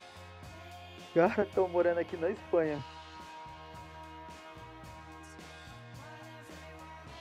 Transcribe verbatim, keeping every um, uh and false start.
Cara, tô morando aqui na Espanha.